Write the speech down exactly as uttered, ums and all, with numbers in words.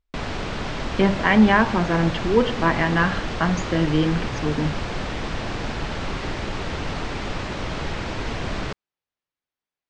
Erst ein Jahr vor seinem Tod war er nach Amstelveen gezogen.